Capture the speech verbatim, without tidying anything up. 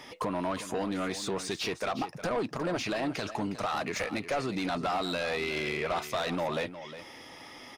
non ho i fondi, non ho risorse, eccetera. Ma però il problema ce l'hai anche al contrario, cioè nel caso di Nadal e Rafa e Nole,